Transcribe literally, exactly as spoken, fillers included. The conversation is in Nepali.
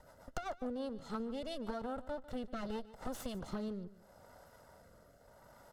उनी भङ्गेरी गरुडको कृपाले खुसी भइन्।